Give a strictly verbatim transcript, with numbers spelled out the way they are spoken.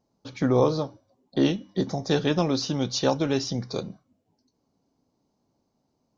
tuberculose et est enterré dans le cimetière de Lexington.